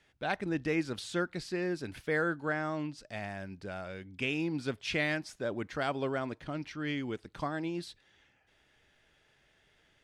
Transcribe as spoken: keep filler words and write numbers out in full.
Back in the days of circuses and fairgrounds and uh, games of chance that would travel around the country with the carnies,